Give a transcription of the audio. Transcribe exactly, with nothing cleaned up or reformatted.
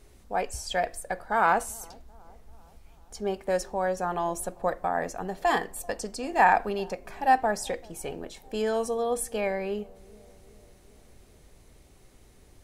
white strips across to make those horizontal support bars on the fence. But to do that, we need to cut up our strip piecing, which feels a little scary.